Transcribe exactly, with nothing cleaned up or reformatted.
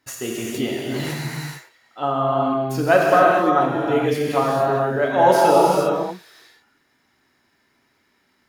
steak again. Um, so that's probably my biggest photography regret. Also,